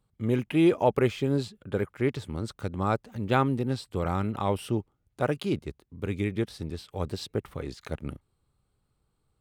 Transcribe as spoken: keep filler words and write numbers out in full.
Military operations ڈائریکٹوریٹس منٛز خٔدمات انجام دِنس دوران آو سُہ ترقی دِتھ بریگیڈیئر سٕنٛدِس عہدس پٮ۪ٹھ فٲیض کرنہٕ۔